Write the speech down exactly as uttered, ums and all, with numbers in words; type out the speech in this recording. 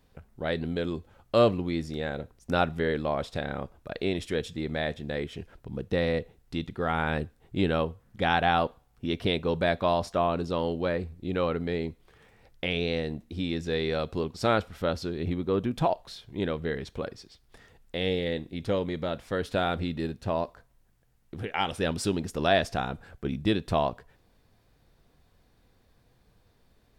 right in the middle of Louisiana. It's not a very large town by any stretch of the imagination, but my dad did the grind, you know, got out. He can't go back all-star in his own way, you know what I mean? And he is a uh, political science professor, and he would go do talks, you know, various places. And he told me about the first time he did a talk. Honestly, I'm assuming it's the last time, but he did a talk.